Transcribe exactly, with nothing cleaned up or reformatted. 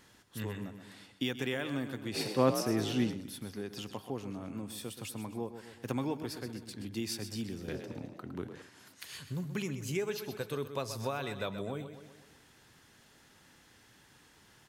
условно. Mm-hmm. И это реальная как бы ситуация из жизни. В смысле, это же похоже на ну, все, что, что могло... Это могло происходить. Людей садили за это. Ну, как бы... ну блин, девочку, которую позвали домой...